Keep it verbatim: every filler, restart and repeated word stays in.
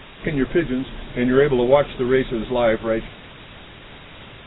in your pigeons, and you're able to watch the races live right